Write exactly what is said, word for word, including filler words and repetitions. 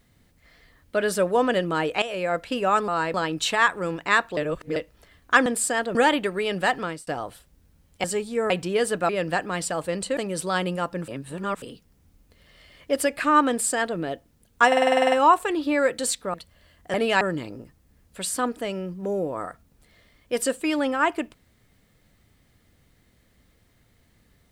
But as a woman in my A A R P online chat room app, I'm incentive ready to reinvent myself. As a year, ideas about reinvent myself into thing is lining up in infinity. It's a common sentiment. I often hear it described as any yearning for something more. It's a feeling I could